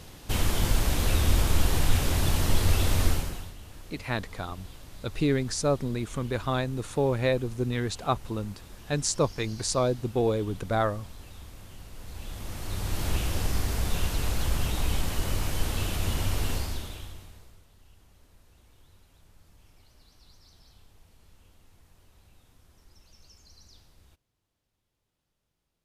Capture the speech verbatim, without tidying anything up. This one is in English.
It had come, appearing suddenly from behind the forehead of the nearest upland, and stopping beside the boy with the barrow.